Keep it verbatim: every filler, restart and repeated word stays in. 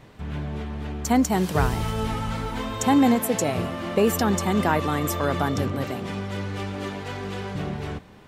ten ten Thrive. ten minutes a day, based on ten guidelines for abundant living.